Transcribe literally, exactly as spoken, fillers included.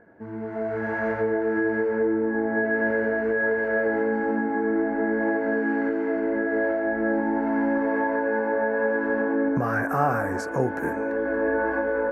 My eyes open.